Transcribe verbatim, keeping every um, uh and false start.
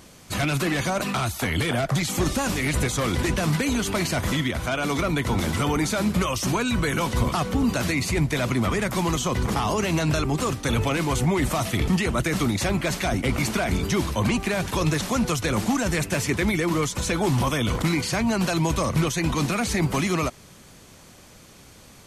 ¿Ganas de viajar? Acelera. Disfrutar de este sol, de tan bellos paisajes y viajar a lo grande con el nuevo Nissan nos vuelve locos. Apúntate y siente la primavera como nosotros. Ahora en Andalmotor te lo ponemos muy fácil. Llévate tu Nissan Qashqai, X-Trail, Juke o Micra con descuentos de locura de hasta siete mil euros según modelo. Nissan Andalmotor. Nos encontrarás en Polígono La...